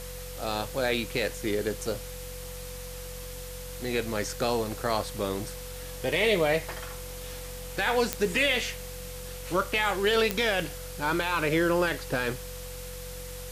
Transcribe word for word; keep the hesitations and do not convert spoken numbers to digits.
Uh, well, you can't see it. It's a me get my skull and crossbones. But anyway, that was the dish. Worked out really good. I'm out of here till next time.